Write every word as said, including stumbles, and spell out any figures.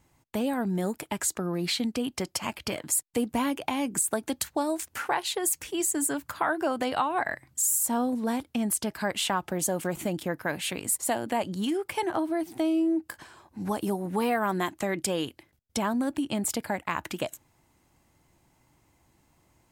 They are milk expiration date detectives. They bag eggs like the twelve precious pieces of cargo they are. So let Instacart shoppers overthink your groceries so that you can overthink what you'll wear on that third date. Download the Instacart app to get